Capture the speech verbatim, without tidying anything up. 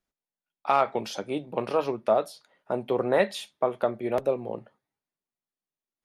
Ha aconseguit bons resultats en torneigs pel Campionat del món.